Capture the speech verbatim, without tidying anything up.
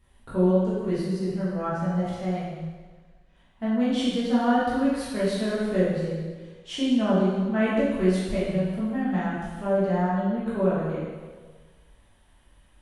called the quizzes in her right and left hand, and when she desired to express her affirmative, she, nodding, made the quiz pendant from her mouth flow down and recorded it.